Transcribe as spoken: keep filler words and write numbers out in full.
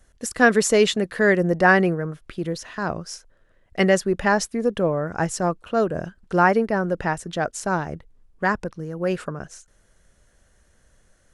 This conversation occurred in the dining room of Peter's house, and as we passed through the door, I saw Clodagh gliding down the passage outside, rapidly away from us.